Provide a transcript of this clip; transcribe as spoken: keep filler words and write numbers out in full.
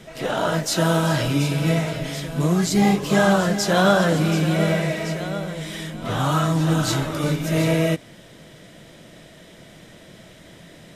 क्या चाहिए मुझे, क्या चाहिए मुझको तेरे